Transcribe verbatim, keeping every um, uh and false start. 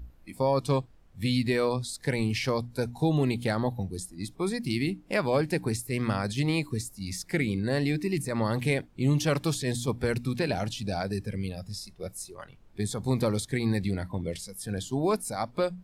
di foto, video, screenshot, comunichiamo con questi dispositivi e a volte queste immagini, questi screen li utilizziamo anche in un certo senso per tutelarci da determinate situazioni. Penso appunto allo screen di una conversazione su WhatsApp